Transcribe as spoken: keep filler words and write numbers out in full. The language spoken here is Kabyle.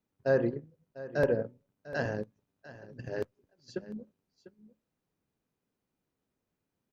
أري أرم أهد أهد سم سم